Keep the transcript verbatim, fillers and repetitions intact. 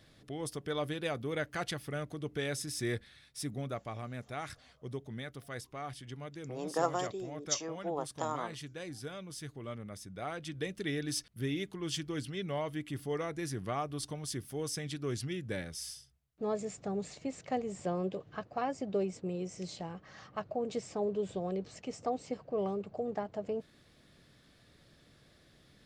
Posto pela vereadora Cátia Franco, do P S C. Segundo a parlamentar, o documento faz parte de uma denúncia onde aponta ônibus com mais de dez anos circulando na cidade, dentre eles veículos de dois mil e nove que foram adesivados como se fossem de dois mil e dez. Nós estamos fiscalizando há quase dois meses já a condição dos ônibus que estão circulando com data vencida.